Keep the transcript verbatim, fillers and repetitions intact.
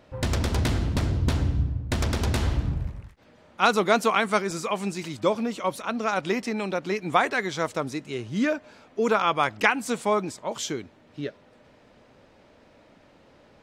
Also ganz so einfach ist es offensichtlich doch nicht. Ob es andere Athletinnen und Athleten weitergeschafft haben, seht ihr hier. Oder aber ganze Folgen, ist auch schön, hier.